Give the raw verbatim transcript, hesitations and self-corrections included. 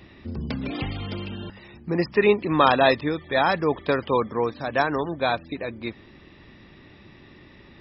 Ministeriin dhimma alaa Itoophiyaa Dooktar Tewodiroos Adaanom gaaffii dhaggeeffate.